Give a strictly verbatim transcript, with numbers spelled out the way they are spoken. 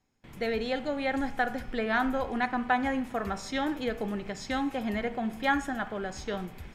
Debería el gobierno estar desplegando una campaña de información y de comunicación que genere confianza en la población